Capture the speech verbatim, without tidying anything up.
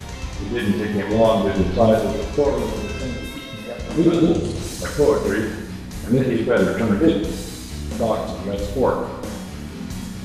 It didn't take him long to decide that the poetry was the thing to keep me up of poetry, and then he started turning his thoughts on that sport.